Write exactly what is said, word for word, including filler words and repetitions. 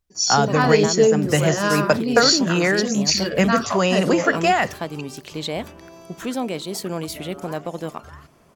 uh, the racism, the history, but thirty years in between, we forget. Des musiques légères ou plus engagées selon les sujets qu'on abordera.